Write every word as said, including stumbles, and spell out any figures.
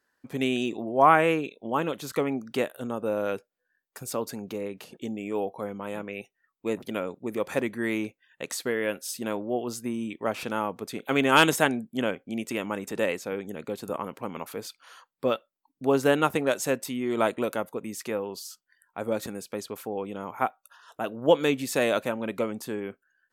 company, why why not just go and get another consulting gig in New York or in Miami with, you know, with your pedigree, experience? You know, what was the rationale between, I mean, I understand, you know, you need to get money today, so, you know, go to the unemployment office, but was there nothing that said to you, like, look, I've got these skills, I've worked in this space before, you know, how, like, what made you say, okay, I'm going to go into